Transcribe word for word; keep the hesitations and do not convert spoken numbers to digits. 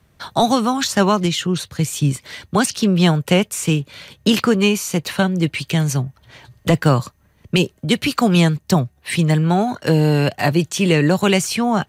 En revanche, savoir des choses précises. Moi, ce qui me vient en tête, c'est, il connaît cette femme depuis quinze ans. D'accord. Mais depuis combien de temps, finalement, euh, avait-il, leur relation